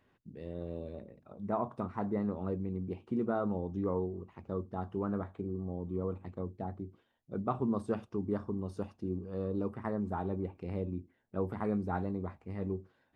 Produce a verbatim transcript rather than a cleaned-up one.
آه، ده اكتر حد يعني قريب مني، بيحكي لي بقى مواضيعه والحكاوي بتاعته، وانا بحكي له المواضيع والحكاوي بتاعتي. باخد نصيحته، بياخد نصيحتي. آه، لو في حاجه مزعلاه بيحكيها لي، لو في حاجه مزعلاني بحكيها له.